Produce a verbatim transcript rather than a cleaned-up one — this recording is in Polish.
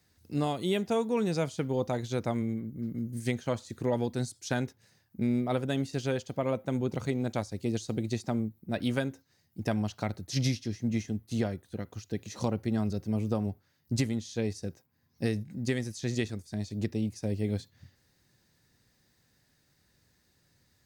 No i M T ogólnie zawsze było tak, że tam w większości królował ten sprzęt, ale wydaje mi się, że jeszcze parę lat temu były trochę inne czasy. Jak jedziesz sobie gdzieś tam na event i tam masz kartę trzydzieści osiemdziesiąt Ti, która kosztuje jakieś chore pieniądze, ty masz w domu dziewięć tysięcy sześćset, dziewięćset sześćdziesiąt w sensie G T X-a jakiegoś.